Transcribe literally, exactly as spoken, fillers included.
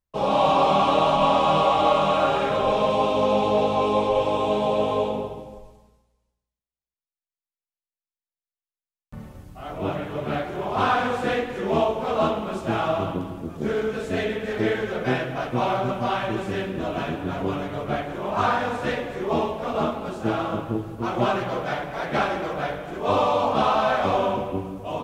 I want to go back, I gotta go back to Ohio.